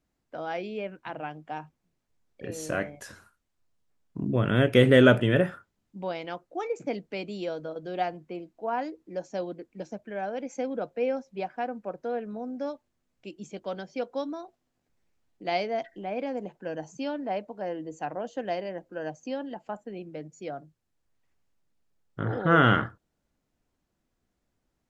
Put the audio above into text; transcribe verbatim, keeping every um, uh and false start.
Todo ahí em- arranca. Eh, Exacto. Bueno, a ver, ¿querés leer la primera? bueno, ¿cuál es el periodo durante el cual los, eu- los exploradores europeos viajaron por todo el mundo que- y se conoció como la era, la era de la exploración, la época del desarrollo, la era de la exploración, la fase de invención? Uy, Ajá.